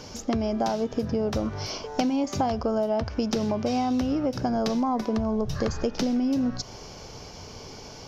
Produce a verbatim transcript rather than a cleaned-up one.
izlemeye davet ediyorum. Emeğe saygı olarak videomu beğenmeyi ve kanalıma abone olup desteklemeyi unutmayın.